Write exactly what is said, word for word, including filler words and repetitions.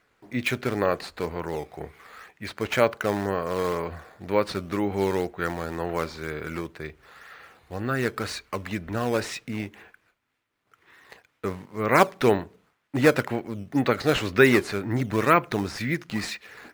і чотирнадцятого року. І з початком двадцять другого року, я маю на увазі лютий, вона якось об'єдналась і раптом, я так, ну так, знаєш, здається, ніби раптом звідкись